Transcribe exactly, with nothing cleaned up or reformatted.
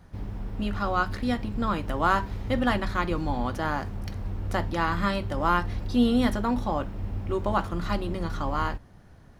มีภาวะเครียดนิดหน่อยแต่ว่าไม่เป็นไรนะคะเดี๋ยวหมอจะจัดยาให้แต่ว่าทีนี้เนี่ยจะต้องขอรู้ประวัติคนไข้นิดนึงอะค่ะว่า